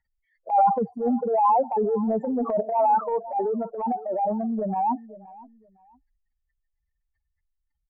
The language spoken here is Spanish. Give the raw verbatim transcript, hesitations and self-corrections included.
trabajo siempre hay, tal vez no es el mejor trabajo, tal vez no te van a pagar una millonada,